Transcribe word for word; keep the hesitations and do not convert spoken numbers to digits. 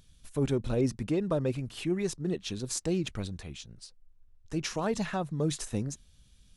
Photoplays begin by making curious miniatures of stage presentations. They try to have most things